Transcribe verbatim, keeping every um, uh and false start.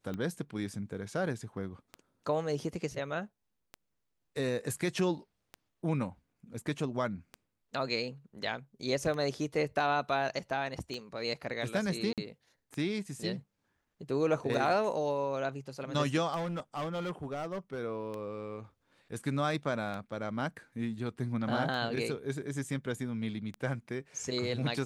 Tal vez te pudiese interesar ese juego. ¿Cómo me dijiste que se llama? Eh, Schedule uno, Schedule uno. Ok, ya. Y eso me dijiste estaba pa- estaba en Steam, podía descargarlo ¿Está en así. Steam? Sí, sí, sí. ¿Ya? ¿Y tú lo has Eh, jugado o lo has visto solamente no, en Steam? yo aún, no- aún no lo he jugado, pero es que no hay para, para Mac y yo tengo una Mac. Ah, ok. Eso, ese, ese siempre ha sido mi limitante Sí, con el Mac. muchos